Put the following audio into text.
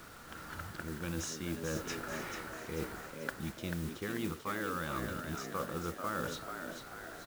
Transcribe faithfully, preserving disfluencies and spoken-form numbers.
You're gonna see that it, you can carry the fire around and start other fires.